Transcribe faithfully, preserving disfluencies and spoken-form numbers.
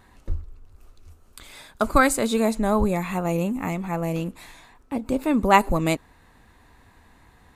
Of course, as you guys know, we are highlighting, I am highlighting a different Black woman.